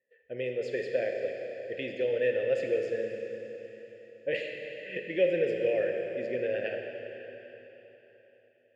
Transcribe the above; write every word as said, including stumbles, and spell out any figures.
I mean, let's face facts, like, if he's going in, unless he goes in, if he goes in as a guard, he's gonna have